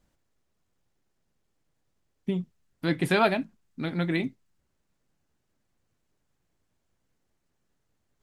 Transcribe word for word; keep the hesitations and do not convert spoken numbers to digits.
Sí. Pero que se ve bacán. ¿No, no creí?